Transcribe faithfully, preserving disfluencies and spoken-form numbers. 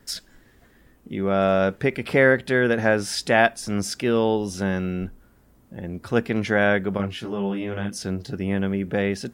You uh, pick a character that has stats and skills and and click and drag a bunch of little units into the enemy base. It,